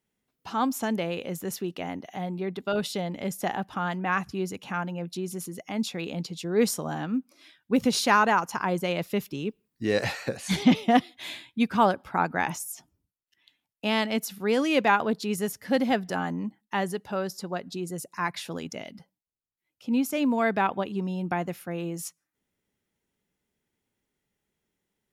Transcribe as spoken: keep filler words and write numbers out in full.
Palm Sunday is this weekend, and your devotion is set upon Matthew's accounting of Jesus's entry into Jerusalem with a shout out to Isaiah fifty. Yes. You call it Progress. And it's really about what Jesus could have done as opposed to what Jesus actually did. Can you say more about what you mean by the phrase